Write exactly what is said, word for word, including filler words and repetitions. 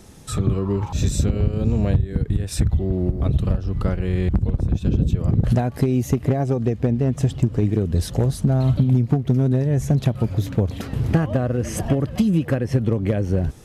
Singurul și să nu mai iese cu anturajul care folosește așa ceva. Dacă îi se creează o dependență, știu că e greu de scos, dar din punctul meu de vedere să înceapă cu sportul. Da, dar sportivii care se droghează